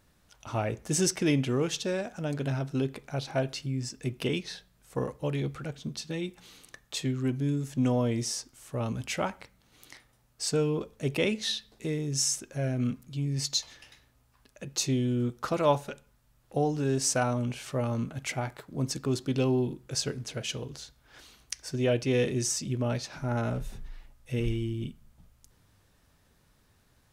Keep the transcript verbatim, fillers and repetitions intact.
Hi, this is Cillian De Rochte, and I'm going to have a look at how to use a gate for audio production today to remove noise from a track. So a gate is um, used to cut off all the sound from a track once it goes below a certain threshold. So the idea is you might have a